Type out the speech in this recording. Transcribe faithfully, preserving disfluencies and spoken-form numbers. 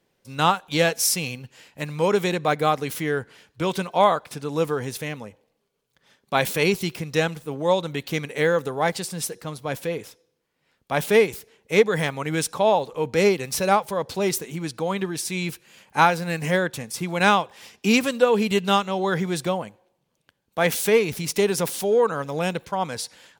not yet seen, and motivated by godly fear, built an ark to deliver his family. By faith, he condemned the world and became an heir of the righteousness that comes by faith. By faith, Abraham, when he was called, obeyed and set out for a place that he was going to receive as an inheritance. He went out, even though he did not know where he was going. By faith, he stayed as a foreigner in the land of promise,